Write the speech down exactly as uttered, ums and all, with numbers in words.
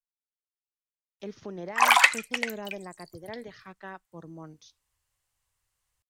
El funeral fue celebrado en la catedral de Jaca por Mons.